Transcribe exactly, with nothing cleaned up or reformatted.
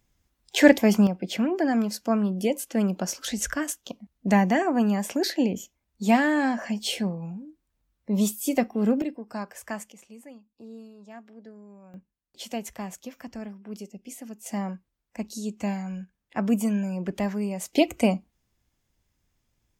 Черт возьми, почему бы нам не вспомнить детство и не послушать сказки? Да-да, вы не ослышались? Я хочу ввести такую рубрику, как «Сказки с Лизой», и я буду читать сказки, в которых будет описываться какие-то обыденные бытовые аспекты,